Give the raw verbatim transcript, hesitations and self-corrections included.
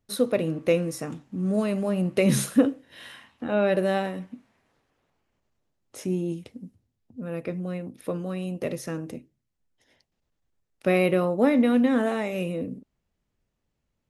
súper intensa, muy, muy intensa, la verdad. Sí, la verdad que es muy, fue muy interesante. Pero bueno, nada, eh,